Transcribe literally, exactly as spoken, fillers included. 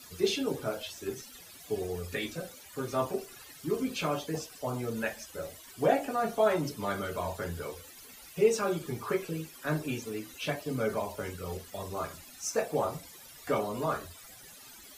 Additional purchases for data, for example, you'll be charged this on your next bill. Where can I find my mobile phone bill? Here's how you can quickly and easily check your mobile phone bill online. Step one, go online.